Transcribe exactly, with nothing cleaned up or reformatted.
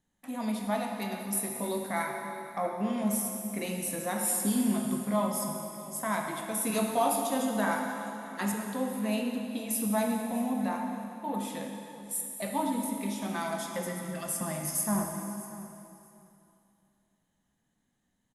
que realmente vale a pena você colocar algumas crenças acima do próximo, sabe? Tipo assim, eu posso te ajudar, mas eu tô vendo que isso vai me incomodar. Poxa, é bom a gente se questionar, eu acho que às vezes em relação a isso, sabe?